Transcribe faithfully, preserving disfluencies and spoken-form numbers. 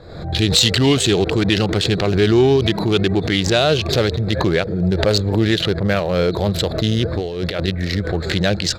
C'est une cyclo, c'est retrouver des gens passionnés par le vélo, découvrir des beaux paysages. Ça va être une découverte. Ne pas se brûler sur les premières euh, grandes sorties pour garder du jus pour le final qui sera